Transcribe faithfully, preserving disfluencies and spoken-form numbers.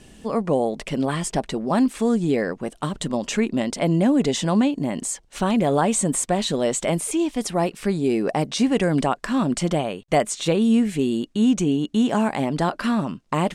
or Bold can last up to one full year with optimal treatment and no additional maintenance. Find a licensed specialist and see if it's right for you at Juvederm dot com today. That's J U V E D E R M dot com. Ad